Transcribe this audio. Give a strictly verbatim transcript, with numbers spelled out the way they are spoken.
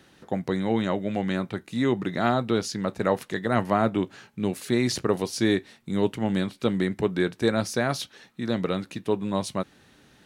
acompanhou em algum momento aqui, obrigado. Esse material fica gravado no Face para você, em outro momento, também poder ter acesso. E lembrando que todo o nosso material